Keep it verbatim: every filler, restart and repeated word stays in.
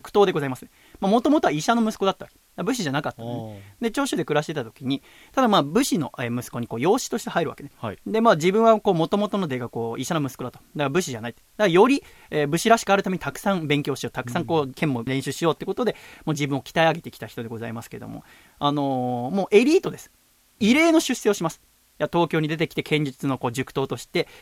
苦闘でございます。もともとは医者の息子だったわけ。武士じゃなかったのね。で、長州で暮らしてた時に、ただまあ武士の息子にこう養子として入るわけね。はい、で、まあ自分はこう元々の出がこう医者の息子だと。だから武士じゃない。だからより、えー、武士らしくあるためにたくさん勉強しよう。たくさんこう剣も練習しようってことで、もう自分を鍛え上げてきた人でございますけども、あのー、もうエリートです。異例の出世をします。東京に出てきて剣術のこう塾頭として